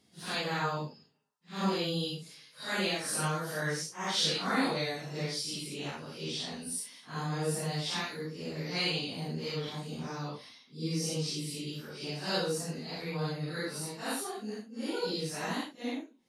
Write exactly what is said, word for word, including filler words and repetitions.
find out how many cardiac sonographers actually aren't aware that there's T C D applications. Um, I was in a chat group the other day, and they were talking about using T C D for P F Os, and everyone in the group was like, that's not, they don't use that. They're,